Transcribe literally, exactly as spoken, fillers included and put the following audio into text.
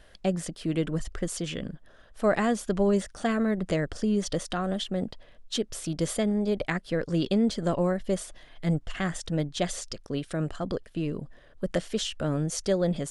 executed with precision, for as the boys clamored their pleased astonishment, Gypsy descended accurately into the orifice and passed majestically from public view, with the fishbone still in his